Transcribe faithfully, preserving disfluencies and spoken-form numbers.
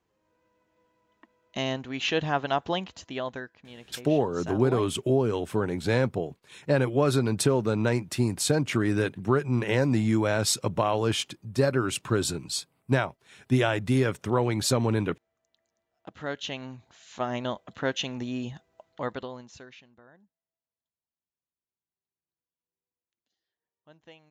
And we should have an uplink to the other communications For satellite. The widow's oil, for an example. And it wasn't until the nineteenth century that Britain and the U S abolished debtors' prisons. Now, the idea of throwing someone into approaching final approaching the orbital insertion burn. One thing